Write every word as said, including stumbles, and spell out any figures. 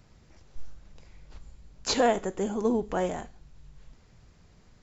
че это ты глупая